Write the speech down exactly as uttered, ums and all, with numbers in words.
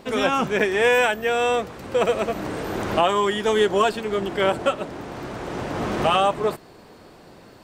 안녕하세요. 예, 안녕. 아유, 이 더위에 뭐 하시는 겁니까? 아, 앞으로